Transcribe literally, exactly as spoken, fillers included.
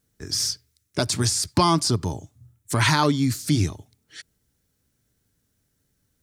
that's responsible for how you feel.